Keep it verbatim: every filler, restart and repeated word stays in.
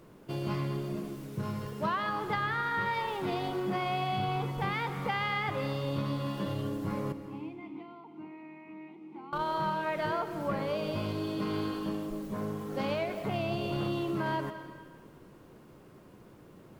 While dining they sat chatting in a joker's sort of way. There came a